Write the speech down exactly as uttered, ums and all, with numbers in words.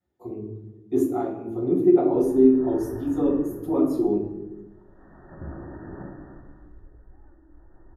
Ist ein vernünftiger Ausweg aus dieser Situation.